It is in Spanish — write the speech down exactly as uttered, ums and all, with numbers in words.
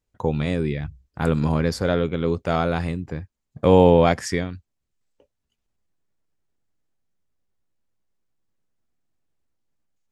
comedia. A lo mejor eso era lo que le gustaba a la gente. O acción.